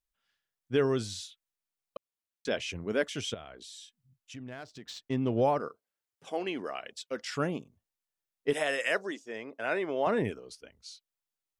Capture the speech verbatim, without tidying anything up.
There was a session with exercise, gymnastics in the water, pony rides, a train. It had everything, and I didn't even want any of those things.